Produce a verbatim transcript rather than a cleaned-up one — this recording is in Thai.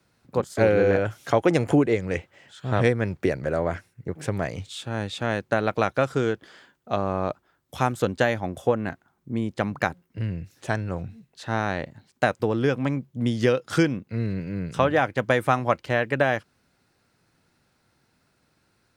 กดสูตรเลยแหละเขาก็ยังพูดเองเลยเฮ้ยมันเปลี่ยนไปแล้วว่ะยุคสมัยใช่ๆแต่หลักๆก็คือเอ่อความสนใจของคนน่ะมีจำกัดอืมสั้นลงใช่แต่ตัวเลือกมันมีเยอะขึ้นอืมๆเขาอยากจะไปฟังพอดแคสต์ก็ได้